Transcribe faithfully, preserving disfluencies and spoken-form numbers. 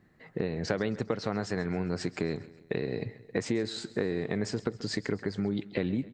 Eh, o sea, veinte personas en el mundo, así que eh, eh, sí es, eh, en ese aspecto sí creo que es muy elite.